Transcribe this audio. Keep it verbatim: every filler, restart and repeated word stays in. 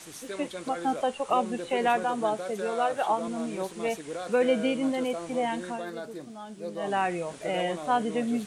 Bakanlıkta çok absürt şeylerden bahsediyorlar ve anlamı yok ve böyle derinden etkileyen, kalbe dokunan cümleler yok. Ee, sadece